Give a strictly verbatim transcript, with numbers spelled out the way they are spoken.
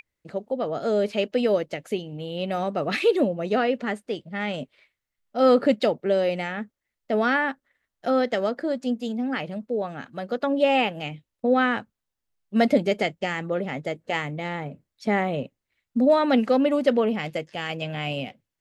เขาก็แบบว่า เออ ใช้ประโยชน์จากสิ่งนี้เนาะ แบบว่า ให้หนูมาย่อยพลาสติกให้ เออ คือจบเลยนะ แต่ว่า เออ แต่ว่าคือจริง ๆ ทั้งหลายทั้งปวงอะ มันก็ต้องแยกไง เพราะว่ามันถึงจะจัดการบริหารจัดการได้ ใช่ เพราะว่ามันก็ไม่รู้จะบริหารจัดการยังไงอะ